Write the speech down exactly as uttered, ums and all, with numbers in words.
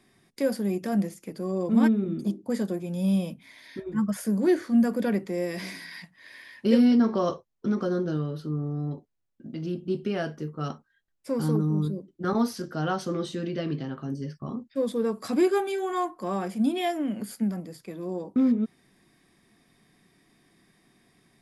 てはそれいたんですけど、う前引っん。越した時に、なんうん。かすごい踏んだくられて、でも、えー、なんか、なんかなんだろう、その、リ、リペアっていうか、そうそうそうそあの、う。直すからその修理代みたいな感じですか？そうそう、だから壁紙をなんかにねん住んだんですけど、うん